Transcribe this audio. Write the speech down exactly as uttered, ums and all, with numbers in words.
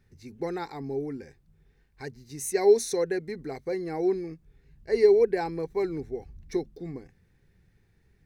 dzigbɔna amewo le. Hadzidzi siawo sɔ ɖe Biblia ƒe nyawo nu eye woɖe ame ƒe luʋɔ tso ku me.